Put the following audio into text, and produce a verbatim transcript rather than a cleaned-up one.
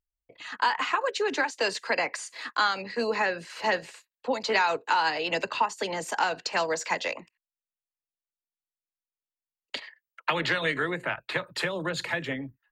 Uh, how would you address those critics um, who have have pointed out, uh, you know, the costliness of tail risk hedging? I would generally agree with that. Tail, tail risk hedging